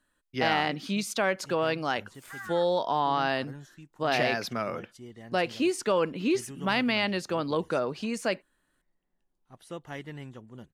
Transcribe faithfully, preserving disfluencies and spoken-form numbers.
Yeah. And he starts going like full on like jazz mode. Like he's going he's my man is going loco. He's like